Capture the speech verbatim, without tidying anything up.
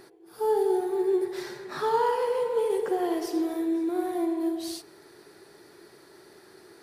Heart made of glass, my mind of